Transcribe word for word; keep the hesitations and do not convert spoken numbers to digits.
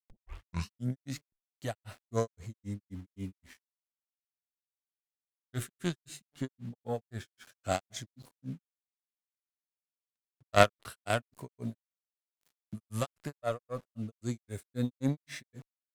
هیچ گهگاهی می‌بینیش رفیق کسی که باهاش خرج میکنی برات خرج کنه وقت برات اندازه گرفته نمیشه